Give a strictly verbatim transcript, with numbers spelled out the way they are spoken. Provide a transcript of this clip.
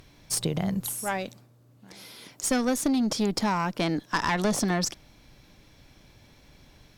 students. Right. right. So listening to you talk, and our listeners